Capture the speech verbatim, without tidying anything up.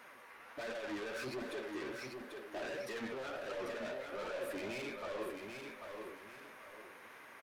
per a diversos objectius. Per exemple, caldrà redefinir el